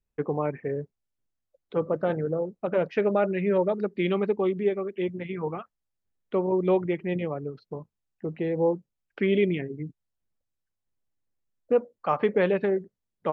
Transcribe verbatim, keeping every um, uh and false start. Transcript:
अक्षय कुमार है, तो पता नहीं, मतलब अगर अक्षय कुमार नहीं होगा, मतलब तीनों में से कोई भी एक अगर एक नहीं होगा, तो वो लोग देखने नहीं वाले उसको, क्योंकि वो फील ही नहीं आएगी। तो काफी पहले से